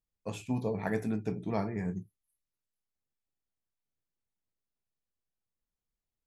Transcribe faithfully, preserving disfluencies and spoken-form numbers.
اشطوطه والحاجات اللي انت بتقول عليها دي.